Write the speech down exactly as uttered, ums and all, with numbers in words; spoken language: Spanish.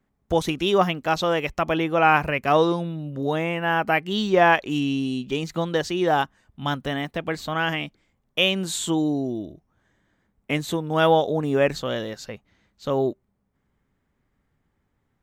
positivas en caso de que esta película recaude una buena taquilla y James Gunn decida mantener este personaje en su en su nuevo universo de D C. So,